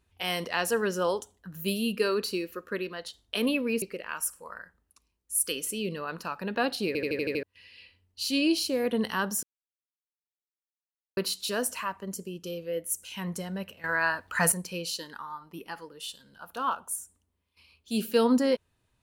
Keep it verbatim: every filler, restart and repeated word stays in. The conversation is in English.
and as a result, the go-to for pretty much any reason you could ask for. Stacy, you know I'm talking about you. She shared an absolute, which just happened to be David's pandemic-era presentation on the evolution of dogs. He filmed it